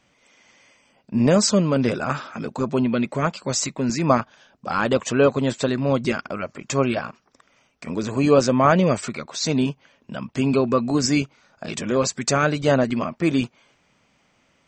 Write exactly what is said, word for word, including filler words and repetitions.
Nelson Mandela amekuwepo nyumbani kwake kwa siku nzima baada ya kutolewa kwenye hospitali moja la Pretoria. Kiongozi huyo wa zamani wa Afrika Kusini na mpinga ubaguzi alitolewa hospitali jana Jumapili